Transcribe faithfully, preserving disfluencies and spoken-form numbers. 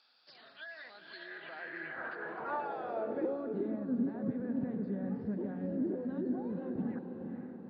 Oh, happy birthday, Jess. Okay.